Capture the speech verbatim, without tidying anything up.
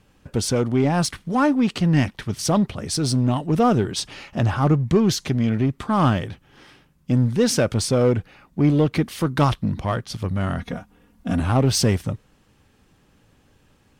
episode, we asked why we connect with some places and not with others, and how to boost community pride. In this episode, we look at forgotten parts of America and how to save them.